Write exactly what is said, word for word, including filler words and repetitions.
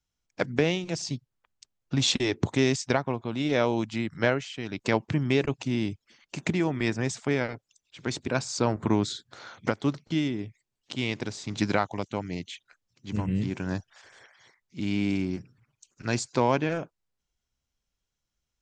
É bem assim, clichê, porque esse Drácula que eu li é o de Mary Shelley, que é o primeiro que, que criou mesmo. Esse foi a, tipo, a inspiração pros, pra tudo que, que entra assim de Drácula atualmente, de Uhum. vampiro, né? E na história